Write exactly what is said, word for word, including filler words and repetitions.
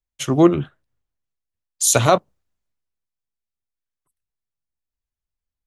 رجول. السحاب.